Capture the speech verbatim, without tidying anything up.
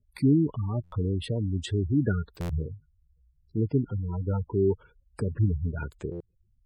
کیوں آپ ہمیشہ مجھے ہی ڈانٹتے ہیں لیکن اناگا کو کبھی نہیں ڈانٹتے؟